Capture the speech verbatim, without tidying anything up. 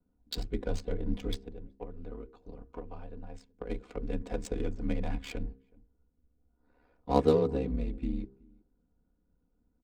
just because they're interested in or lyrical or provide a nice break from the intensity of the main action. Although they may be